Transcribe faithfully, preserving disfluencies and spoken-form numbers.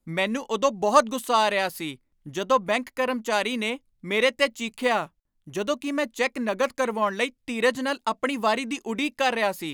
ਮੈਨੂੰ ਉਦੋਂ ਬਹੁਤ ਗੁੱਸਾ ਆ ਰਿਹਾ ਸੀ ਜਦੋਂ ਬੈਂਕ ਕਰਮਚਾਰੀ ਨੇ ਮੇਰੇ 'ਤੇ ਚੀਖਿਆ ਜਦੋਂ ਕਿ ਮੈਂ ਚੈੱਕ ਨਕਦ ਕਰਵਾਉਣ ਲਈ ਧੀਰਜ ਨਾਲ ਆਪਣੀ ਵਾਰੀ ਦੀ ਉਡੀਕ ਕਰ ਰਿਹਾ ਸੀ।